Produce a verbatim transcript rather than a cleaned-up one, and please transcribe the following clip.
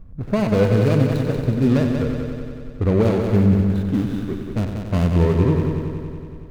The father has unexpectedly left her, but a well-trained excuse which satisfied Lord Louis.